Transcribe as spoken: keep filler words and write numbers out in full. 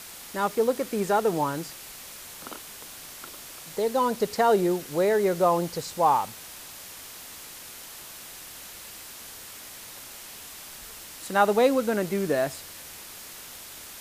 Now if you look at these other ones, they're going to tell you where you're going to swab. So now the way we're going to do this